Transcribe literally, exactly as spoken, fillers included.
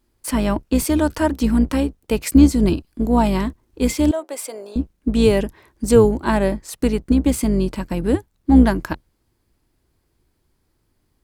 सायाव एसेल'थार दिहुनथाय टेक्सनि जुनै ग'वाया एसेल' बेसेननि बियेर, जौ आरो स्पिरिटनि बेसेननि थाखायबो मुंदांखा।